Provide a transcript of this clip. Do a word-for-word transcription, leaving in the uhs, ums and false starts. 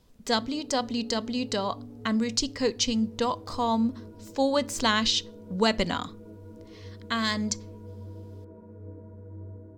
www.amruticoaching.com forward slash webinar. And